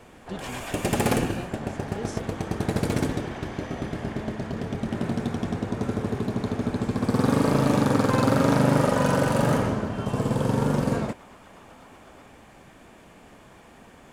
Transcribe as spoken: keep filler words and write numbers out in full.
Did you?